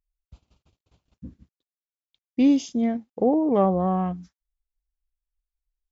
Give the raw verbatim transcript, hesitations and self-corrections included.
песня о ла ла